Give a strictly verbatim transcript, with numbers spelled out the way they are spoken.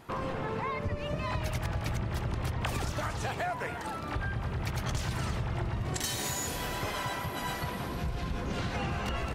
That's a heavy!